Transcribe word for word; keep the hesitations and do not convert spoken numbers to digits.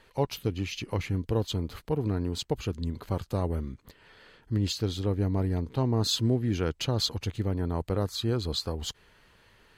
o czterdzieści osiem procent w porównaniu z poprzednim kwartałem. Minister zdrowia Marian Thomas mówi, że czas oczekiwania na operację został